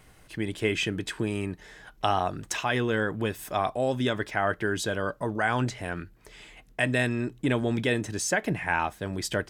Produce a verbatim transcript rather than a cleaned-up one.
communication between um, Tyler with uh, all the other characters that are around him. And then, you know, when we get into the second half and we start